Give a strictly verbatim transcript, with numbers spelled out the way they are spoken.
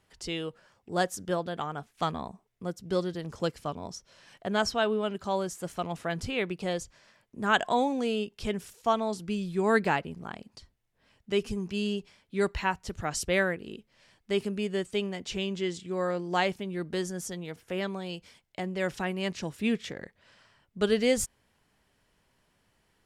to let's build it on a funnel. Let's build it in ClickFunnels. And that's why we wanted to call this the Funnel Frontier, because not only can funnels be your guiding light, they can be your path to prosperity. They can be the thing that changes your life and your business and your family and their financial future. But it is